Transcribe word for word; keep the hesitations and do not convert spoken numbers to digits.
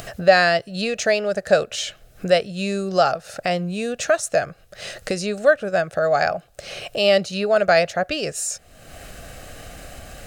that you train with a coach that you love and you trust them because you've worked with them for a while and you want to buy a trapeze.